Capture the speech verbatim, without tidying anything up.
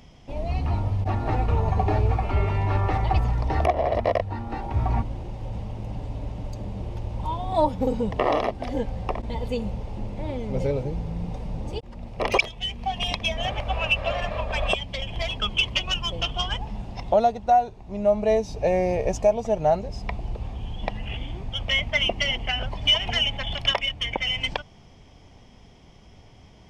Oh, sí. ¿Me hacen así? Sí. Hola, ¿qué tal? Mi nombre es, eh, es Carlos Hernández. ¿Usted estaría interesado, señor, en realizar su cambio de Telcel en estos